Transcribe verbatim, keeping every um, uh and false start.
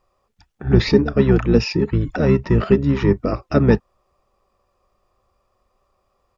Le scénario de la série a été rédigé par Ahmet.